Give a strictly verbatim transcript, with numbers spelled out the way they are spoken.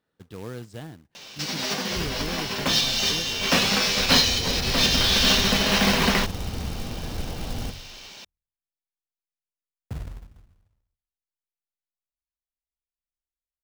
Fedora Zen. You can see the